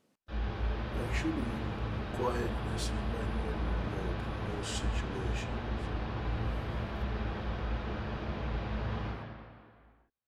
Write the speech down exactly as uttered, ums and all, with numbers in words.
There should be quietness in my normal mode in most situations.